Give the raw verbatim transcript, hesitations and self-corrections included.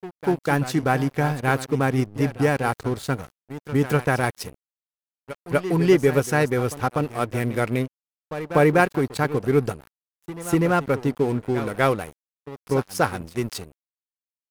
ऊ कान्छी बालिका राजकुमारी दिव्या राठौरसँग मित्रता राख्छिन् र उनले व्यवसाय व्यवस्थापन अध्ययन गर्ने परिवारको इच्छाको विरुद्धमा सिनेमाप्रतिको उनको लगाउलाई प्रोत्साहन दिन्छिन्।